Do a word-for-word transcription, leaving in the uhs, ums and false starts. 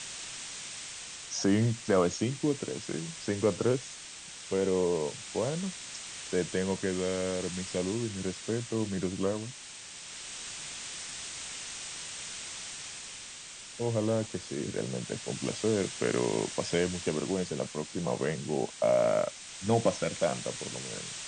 Sí, cinco a tres, sí, cinco a tres. Pero bueno, te tengo que dar mi saludo y mi respeto, Miroslava. Ojalá que sí, realmente fue un placer, pero pasé mucha vergüenza. La próxima vengo a no pasar tanta, por lo menos.